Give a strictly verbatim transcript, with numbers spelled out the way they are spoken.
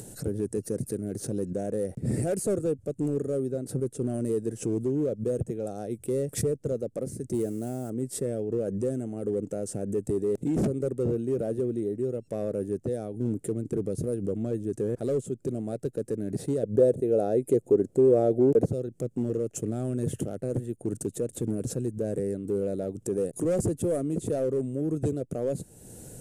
ಜೊತೆ ಚರ್ಚೆ ನಡೆಸಲಿದ್ದಾರೆ. ಎರಡ್ ಸಾವಿರದ ಇಪ್ಪತ್ತ್ ಮೂರರ ವಿಧಾನಸಭೆ ಚುನಾವಣೆ ಎದುರಿಸುವುದು, ಅಭ್ಯರ್ಥಿಗಳ ಆಯ್ಕೆ, ಕ್ಷೇತ್ರದ ಪರಿಸ್ಥಿತಿಯನ್ನ ಅಮಿತ್ ಶಾ ಅವರು ಅಧ್ಯಯನ ಮಾಡುವಂತಹ ಸಾಧ್ಯತೆ ಇದೆ. ಈ ಸಂದರ್ಭದಲ್ಲಿ ರಾಜವಲಿ ಯಡಿಯೂರಪ್ಪ ಅವರ ಜೊತೆ ಹಾಗೂ ಮುಖ್ಯಮಂತ್ರಿ ಬಸವರಾಜ ಬೊಮ್ಮಾಯಿ ಜೊತೆ ಹಲವು ಸುತ್ತಿನ ಮಾತುಕತೆ ನಡೆಸಿ ಅಭ್ಯರ್ಥಿಗಳ ಆಯ್ಕೆ ಕುರಿತು ಹಾಗೂ ಎರಡ್ ಸಾವಿರದ ಇಪ್ಪತ್ತ್ ಮೂರರ ಚುನಾವಣೆ ಸ್ಟ್ರಾಟಜಿ ಕುರಿತು ಚರ್ಚೆ ನಡೆಸಲಿದ್ದಾರೆ ಎಂದು ಹೇಳಲಾಗುತ್ತಿದೆ. ಗೃಹ ಸಚಿವ ಅಮಿತ್ ಶಾ ಅವರು ಮೂರು ದಿನ ಪ್ರವಾಸ